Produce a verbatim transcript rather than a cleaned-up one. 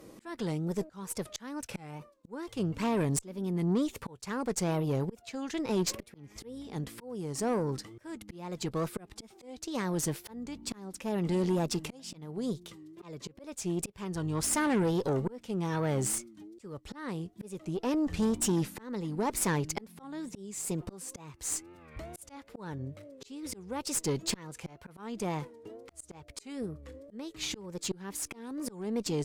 Struggling with the cost of childcare, working parents living in the Neath Port Talbot area with children aged between three and four years old could be eligible for up to thirty hours of funded childcare and early education a week. Eligibility depends on your salary or working hours. To apply, visit the N P T Family website and follow these simple steps. Step one. Choose a registered childcare provider. Step two. Make sure that you have scans or images